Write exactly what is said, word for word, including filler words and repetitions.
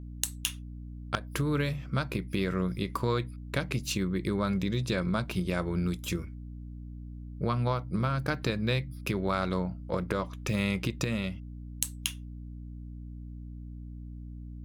Ature ma kipito i koc ka kicibo i wang dirija ma kiyabo nucu. Wang ot ma katene kiwalo odok tenge ki tenge.